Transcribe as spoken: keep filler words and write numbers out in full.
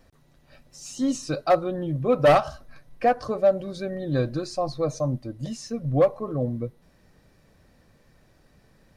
six avenue Baudard, quatre-vingt-douze mille deux cent soixante-dix Bois-Colombes